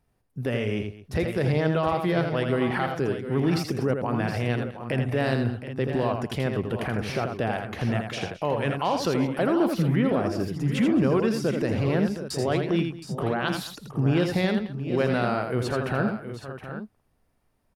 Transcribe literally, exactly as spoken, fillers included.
they take the hand off you, like, or you have to release the grip on that hand, and then they blow out the candle to kind of shut that connection. Oh, and also, I don't know if you realize this, did you notice that the hand slightly grasped Mia's hand when uh, it was her turn? It was her turn?